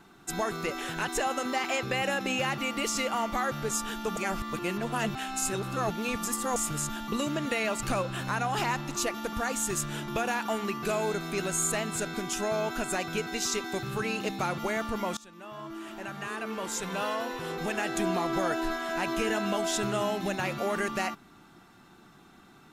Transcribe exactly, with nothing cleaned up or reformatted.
It's worth it. I tell them that it better be. I did this shit on purpose. The way I'm fucking the one. Still throwing it's rossless. Bloomingdale's coat. I don't have to check the prices, but I only go to feel a sense of control. Cause I get this shit for free if I wear promotional. And I'm not emotional when I do my work. I get emotional when I order that